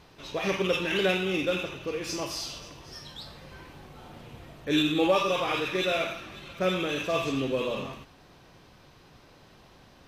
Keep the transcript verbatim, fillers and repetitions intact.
واحنا كنا بنعملها لمين؟ ده انت كنت رئيس مصر. المبادرة بعد كده تم إيقاف المبادرة.